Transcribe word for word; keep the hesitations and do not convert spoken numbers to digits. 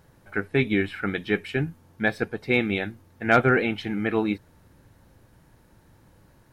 after figures from Egyptian, Mesopotamian, and other ancient Middle Eastern